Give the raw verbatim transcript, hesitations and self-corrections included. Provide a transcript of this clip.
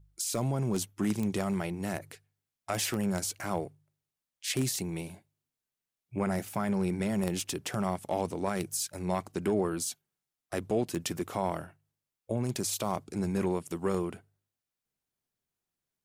Someone was breathing down my neck, ushering us out, chasing me. When I finally managed to turn off all the lights and lock the doors, I bolted to the car, only to stop in the middle of the road.